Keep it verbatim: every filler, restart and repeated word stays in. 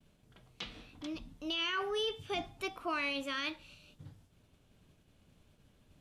N now we put the corners on.